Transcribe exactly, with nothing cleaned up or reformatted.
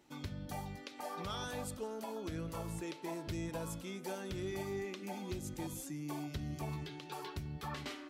Mas como eu não sei perder as que ganhei e esqueci,